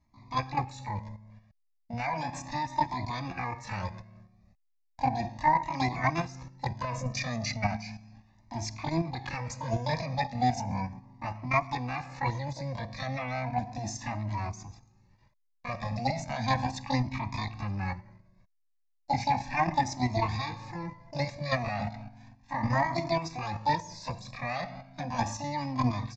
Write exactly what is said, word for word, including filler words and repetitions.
That looks good. Now let's test it again outside. To be totally honest, it doesn't change much. The screen becomes a little bit visible, but not enough for using the camera with these sunglasses. But at least I have a screen protector now. If you found this video helpful, leave me a like. For more videos like this, subscribe, and I'll see you in the next.